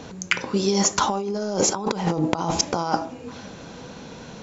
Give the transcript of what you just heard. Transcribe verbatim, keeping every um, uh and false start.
Oh yes, toilets. I want to have a bathtub.